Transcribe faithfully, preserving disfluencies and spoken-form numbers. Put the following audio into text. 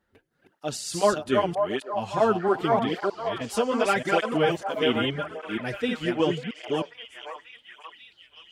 a smart dude, a hard-working dude, and someone that I clicked with, and I think you will